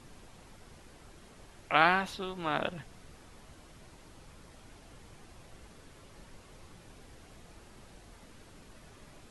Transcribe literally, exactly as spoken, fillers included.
Ah, su madre.